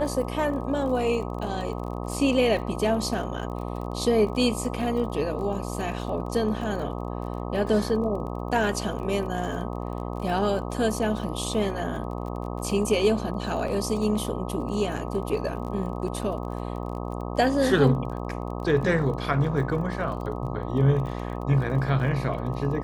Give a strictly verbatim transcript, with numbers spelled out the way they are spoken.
当时看漫威呃系列的比较少嘛，所以第一次看就觉得哇塞好震撼哦，然后都是那种大场面啊，然后特效很炫啊，情节又很好啊，又是英雄主义啊，就觉得嗯不错。但是是的，对，但是我怕你会跟不上，会不会？因为你可能看很少，你直接